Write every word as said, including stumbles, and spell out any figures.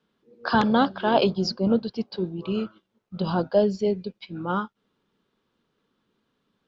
Conakry igizwe n'uduti tubiri duhagaze dupima